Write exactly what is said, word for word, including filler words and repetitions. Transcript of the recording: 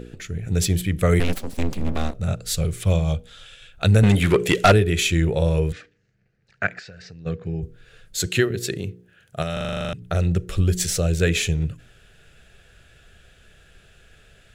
and there seems to be very little thinking about that so far. And then you've got the added issue of access and local security uh, and the politicization